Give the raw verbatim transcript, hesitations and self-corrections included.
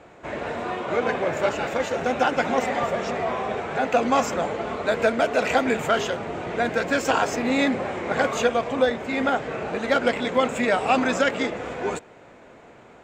يقول لك هو الفشل فشل؟ ده انت عندك مصنع فشل، ده انت المصنع، ده انت الماده الخام للفشل، ده انت تسع سنين ما خدتش الا بطوله يتيمه اللي جاب لك الاجوان فيها عمرو زكي.